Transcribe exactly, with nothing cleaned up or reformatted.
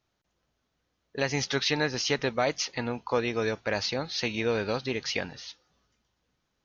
Las instrucciones de siete bytes en un código de operación seguido de dos direcciones.